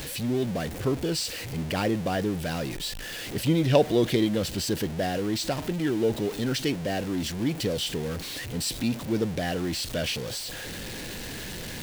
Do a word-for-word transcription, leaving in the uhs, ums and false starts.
fueled by purpose and guided by their values. If you need help locating a specific battery, stop into your local Interstate Batteries retail store and speak with a battery specialist.